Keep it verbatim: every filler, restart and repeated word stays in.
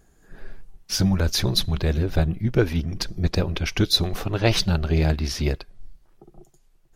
Simulationsmodelle werden überwiegend mit der Unterstützung von Rechnern realisiert.